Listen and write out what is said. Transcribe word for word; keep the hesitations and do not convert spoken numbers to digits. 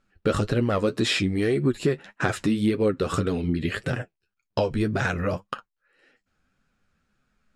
به خاطر مواد شیمیایی بود که هفته یه بار داخل اون میریختن. آبی براق.